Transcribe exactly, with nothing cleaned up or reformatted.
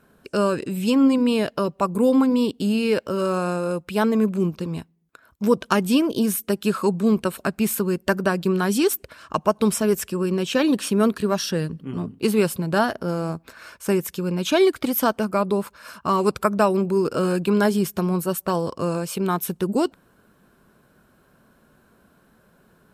винными погромами и пьяными бунтами. Вот один из таких бунтов описывает тогда гимназист, а потом советский военачальник Семен Кривошеин. Mm-hmm. Ну, известный, да, э, советский военачальник тридцатых годов. А вот когда он был э, гимназистом, он застал э, семнадцатый год.